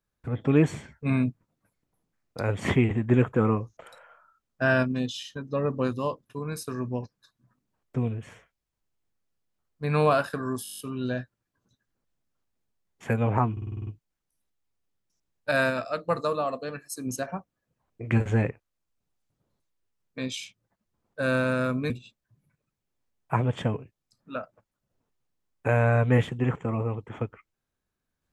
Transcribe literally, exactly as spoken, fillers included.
في تونس. امم أنا نسيت، اديني اختيارات. آه ماشي، الدار البيضاء، تونس، الرباط. تونس. مين هو آخر رسول الله؟ سيدنا محمد. آه أكبر دولة عربية من حيث المساحة. الجزائر. ماشي. آه مين؟ أحمد شوقي. لا. آه ماشي، اديني اختيارات، أنا كنت فاكره.